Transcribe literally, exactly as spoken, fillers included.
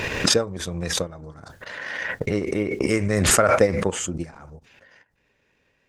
Diciamo mi sono messo a lavorare e, e- e nel frattempo studiavo.